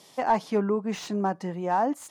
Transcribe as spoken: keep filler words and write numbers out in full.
archäologischen Materials